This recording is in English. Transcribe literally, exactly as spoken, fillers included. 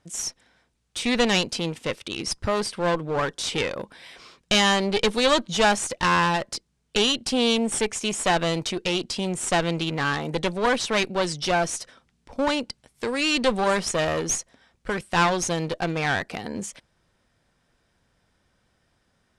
to the nineteen fifties, post-World War Two. And if we look just at eighteen sixty-seven to eighteen seventy-nine, the divorce rate was just zero point three divorces per thousand Americans.